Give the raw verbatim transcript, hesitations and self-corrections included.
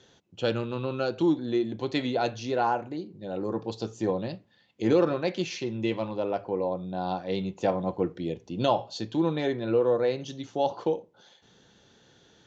Cioè non non non tu li li potevi aggirarli nella loro postazione e loro non è che scendevano dalla colonna e iniziavano a colpirti. No, se tu non eri nel loro range di fuoco